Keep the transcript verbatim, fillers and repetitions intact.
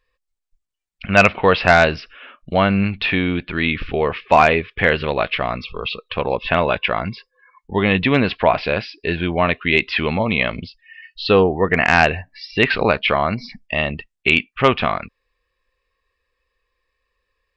And that, of course, has one, two, three, four, five pairs of electrons for a total of ten electrons. What we're going to do in this process is we want to create two ammoniums. So we're going to add six electrons and eight protons.